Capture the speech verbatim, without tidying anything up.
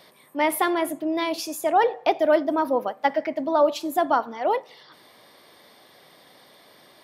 Моя самая запоминающаяся роль – это роль домового, так как это была очень забавная роль.